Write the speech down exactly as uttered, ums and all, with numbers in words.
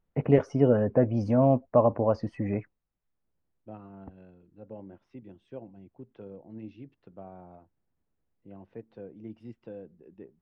éclaircir euh, ta vision par rapport à ce sujet. Ben, euh, d'abord, merci, bien sûr. Ben, écoute, euh, en Égypte, bah, et en fait, euh, il existe euh, d- d-